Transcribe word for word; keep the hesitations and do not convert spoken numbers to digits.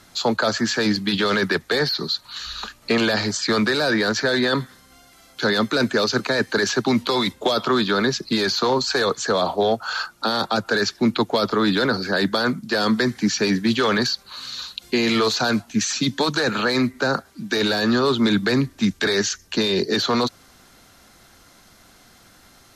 son casi seis billones de pesos. En la gestión de la DIAN se habían, se habían planteado cerca de trece punto cuatro billones y eso se, se bajó a, a tres punto cuatro billones, o sea, ahí van, ya van veintiséis billones. En los anticipos de renta del año dos mil veintitrés, que eso no